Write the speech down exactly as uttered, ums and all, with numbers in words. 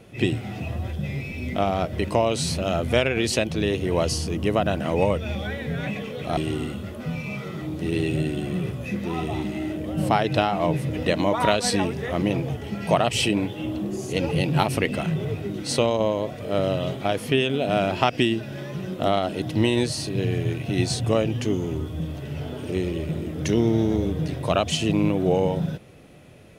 P. Uh, because uh, very recently he was given an award. Uh, the, the, the fighter of democracy, I mean corruption in, in Africa. So uh, I feel uh, happy. Uh, it means uh, he's going to uh, do the corruption war